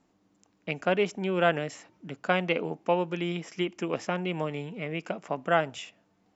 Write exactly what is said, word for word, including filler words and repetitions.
encourage new runners the kind that would probably sleep through a Sunday morning and wake up for brunch